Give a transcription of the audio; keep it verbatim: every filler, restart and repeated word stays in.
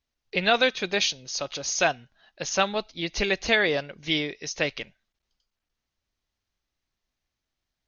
In other traditions such as Zen, a somewhat utilitarian view is taken.